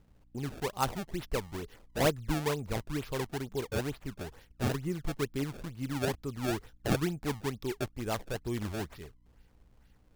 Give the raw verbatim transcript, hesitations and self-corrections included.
উনিশশো আশি খ্রিস্টাব্দে এক দুই নং জাতীয় সড়কের উপর অবস্থিত কার্গিল থেকে পেন্সি গিরিবর্ত দিয়ে প্যাবিং পর্যন্ত একটি রাস্তা তৈরি হয়েছে।